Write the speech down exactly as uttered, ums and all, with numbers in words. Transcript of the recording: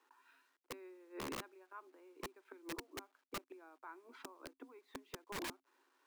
Øh, jeg bliver ramt af ikke at føle mig god nok. Jeg bliver bange for, at du ikke synes, jeg er god nok.